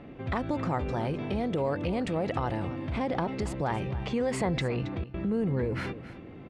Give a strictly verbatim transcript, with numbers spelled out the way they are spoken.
Apple CarPlay and or Android Auto, head-up display, keyless entry, moonroof.